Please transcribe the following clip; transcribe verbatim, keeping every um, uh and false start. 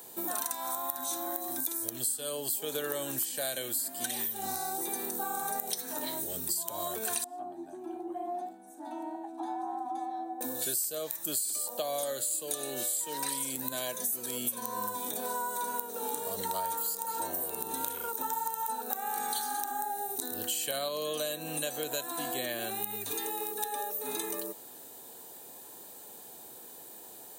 themselves for their own shadow scheme. One star could summon them to wait. To self the star soul's serene that gleam on life's calm lake. That shall end never that began.